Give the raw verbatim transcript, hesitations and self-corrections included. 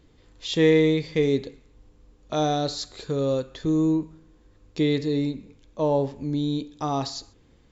She had asked to get rid of me as